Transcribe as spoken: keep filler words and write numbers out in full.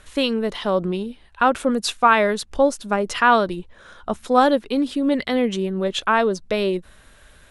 thing that held me, out from its fires pulsed vitality, a flood of inhuman energy in which I was bathed.